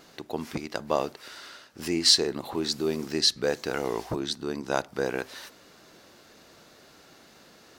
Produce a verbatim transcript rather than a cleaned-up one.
to compete about this and who is doing this better or who is doing that better.